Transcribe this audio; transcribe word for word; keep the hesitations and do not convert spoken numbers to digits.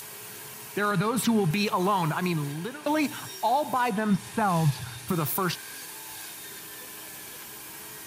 There are those who will be alone. I mean, literally all by themselves for the first